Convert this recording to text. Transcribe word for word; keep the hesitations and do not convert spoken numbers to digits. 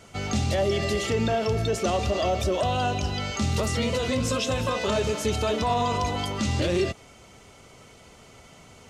Erhebt die Stimme, ruft es laut von Ort zu Ort. Was wie der Wind, so schnell verbreitet sich dein Wort. Erhebt